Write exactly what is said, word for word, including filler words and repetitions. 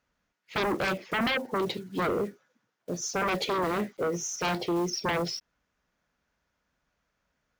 From a formal point of view, the sonatina is Satie's most